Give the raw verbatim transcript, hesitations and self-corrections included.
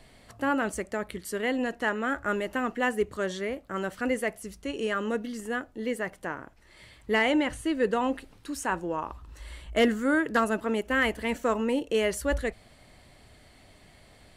Tant dans le secteur culturel, notamment en mettant en place des projets, en offrant des activités et en mobilisant les acteurs. La M R C veut donc tout savoir. Elle veut, dans un premier temps, être informée et elle souhaite